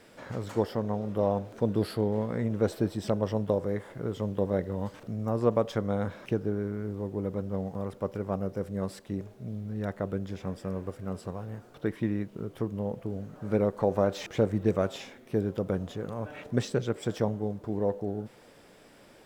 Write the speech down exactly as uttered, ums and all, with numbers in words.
zgłoszoną do Funduszu Inwestycji Samorządowych rządowego. No zobaczymy, kiedy w ogóle będą rozpatrywane te wnioski, jaka będzie szansa na dofinansowanie. W tej chwili trudno tu wyrokować, przewidywać, kiedy to będzie. No, myślę, że w przeciągu pół roku.